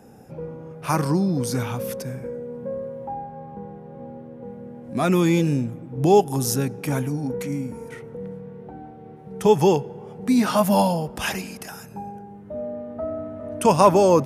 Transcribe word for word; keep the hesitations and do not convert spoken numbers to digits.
هر روز هفته. من و این بغض گلوگیر، تو و بی هوا پریدن، تو هوا